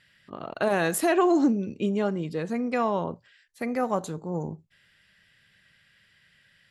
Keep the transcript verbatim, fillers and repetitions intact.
어, 예, 새로운 인연이 이제 생겨, 생겨가지고,